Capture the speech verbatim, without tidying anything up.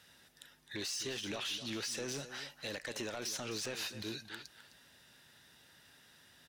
Le siège de l'archidiocèse est la cathédrale Saint-Joseph de